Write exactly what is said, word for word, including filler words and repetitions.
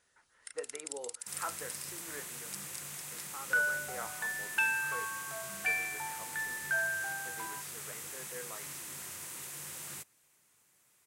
that they will have their sin revealed. And Father, when they are humbled, we pray that they would come to you, that they would surrender their lives to you.